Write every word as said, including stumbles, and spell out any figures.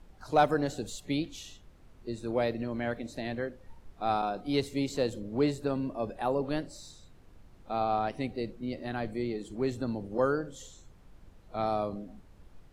cleverness of speech is the way, the New American Standard. Uh, E S V says wisdom of eloquence. Uh, I think that the N I V is wisdom of words. Um,